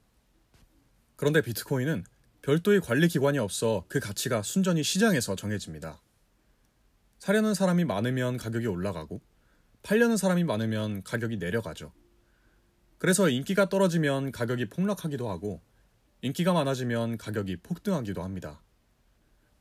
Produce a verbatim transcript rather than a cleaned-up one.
그런데 비트코인은 별도의 관리 기관이 없어 그 가치가 순전히 시장에서 정해집니다. 사려는 사람이 많으면 가격이 올라가고 팔려는 사람이 많으면 가격이 내려가죠. 그래서 인기가 떨어지면 가격이 폭락하기도 하고 인기가 많아지면 가격이 폭등하기도 합니다.